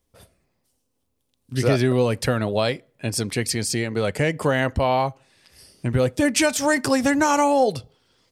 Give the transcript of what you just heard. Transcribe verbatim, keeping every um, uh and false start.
Because so, it will like turn it white and some chicks can see it and be like, hey, grandpa. And be like, they're just wrinkly. They're not old.